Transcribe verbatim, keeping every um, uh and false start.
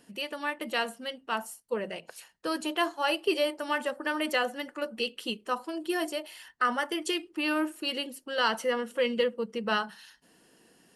দিয়ে তোমার একটা জাজমেন্ট পাস করে দেয়। তো যেটা হয় কি যে তোমার যখন আমরা এই জাজমেন্টগুলো দেখি তখন কি হয় যে আমাদের যে পিওর ফিলিংস গুলো আছে আমার ফ্রেন্ডের প্রতি বা